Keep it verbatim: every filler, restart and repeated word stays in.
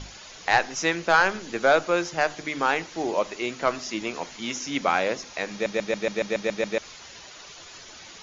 At the same time, developers have to be mindful of the income ceiling of E C buyers and their, their, their, their, their, their, their